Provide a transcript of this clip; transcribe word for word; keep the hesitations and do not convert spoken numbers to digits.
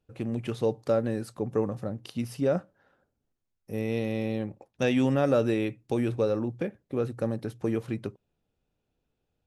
que muchos optan es comprar una franquicia. Eh, hay una, la de Pollos Guadalupe, que básicamente es pollo frito